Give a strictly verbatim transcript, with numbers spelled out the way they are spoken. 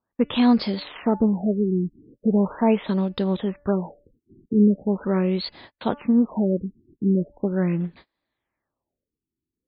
The Countess, sobbing heavily, hid her face on her daughter's breast. Nicholas rose, touching his head, and left the room.